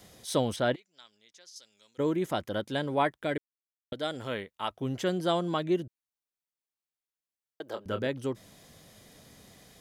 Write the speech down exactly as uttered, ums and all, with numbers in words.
संवसारीक नामनेच्या संगमरवरी फातरांतल्यान वाट काडपी ही नर्मदा न्हंय आकुंचन जावन मागीर धबधब्याक जोडटा.